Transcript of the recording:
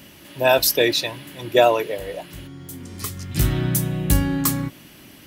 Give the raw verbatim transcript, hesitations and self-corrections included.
nav station and galley area.